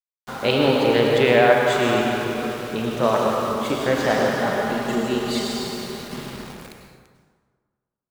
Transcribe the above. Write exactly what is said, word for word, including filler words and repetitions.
È inutile girarci intorno, ci presenta i giudizi.